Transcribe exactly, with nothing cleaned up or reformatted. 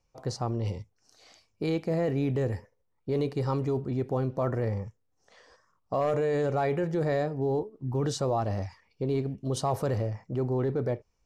आपके सामने हैं। एक है रीडर, यानी कि हम जो ये पोइम पढ़ रहे हैं, और राइडर जो है वो घुड़सवार है, यानी एक मुसाफिर है जो घोड़े पे बैठ